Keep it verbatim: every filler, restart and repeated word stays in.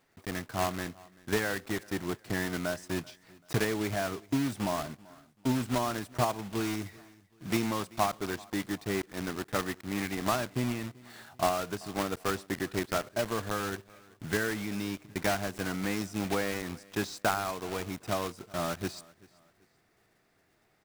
in common. They are gifted with carrying the message. Today we have Usman. Usman is probably the most popular speaker tape in the recovery community, in my opinion. Uh, this is one of the first speaker tapes I've ever heard. Very unique. The guy has an amazing way and just style, the way he tells uh, his